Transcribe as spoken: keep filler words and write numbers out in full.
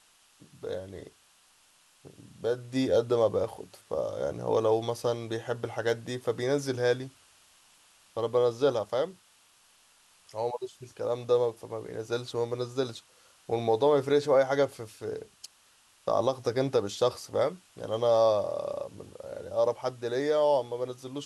يعني بدي قد ما باخد. فيعني هو لو مثلا بيحب الحاجات دي فبينزلها لي، فانا بنزلها، فاهم؟ هو ملوش في الكلام ده، ما- فما بينزلش وما بنزلش. والموضوع ما يفرقش في اي حاجه في في في علاقتك انت بالشخص، فاهم؟ يعني انا من يعني اقرب حد ليا هو ما بنزلوش